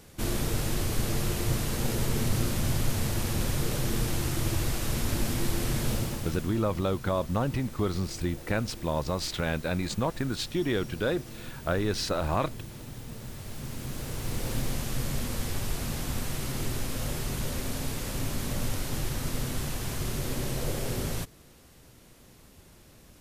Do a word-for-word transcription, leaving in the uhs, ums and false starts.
Visit We Love Low Carb, nineteen Curzon Street, Kents Plaza, Strand, and he's not in the studio today. Hy is hard.